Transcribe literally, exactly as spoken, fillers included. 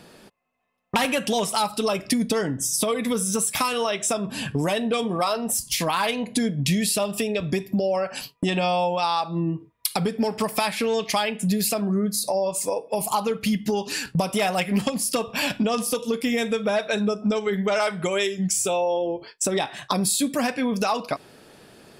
I get lost after like two turns, so it was just kind of like some random runs trying to do something a bit more, you know, um, a bit more professional, trying to do some routes of of other people, but yeah, like non-stop non-stop looking at the map and not knowing where I'm going. So so yeah, I'm super happy with the outcome.